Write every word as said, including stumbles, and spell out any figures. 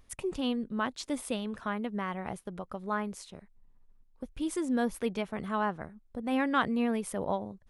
contain much the same kind of matter as the Book of Leinster, with pieces mostly different, however, but they are not nearly so old.